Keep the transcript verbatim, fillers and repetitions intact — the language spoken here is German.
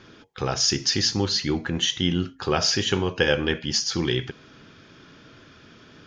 Klassizismus, Jugendstil, klassische Moderne bis zu leben.